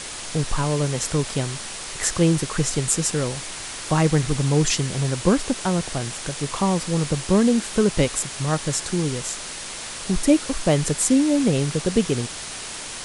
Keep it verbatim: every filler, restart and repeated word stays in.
O Paula Nestociam, exclaims a Christian Cicero, vibrant with emotion and in a burst of eloquence that recalls one of the burning Philippics of Marcus Tullius, who take offense at seeing their names at the beginning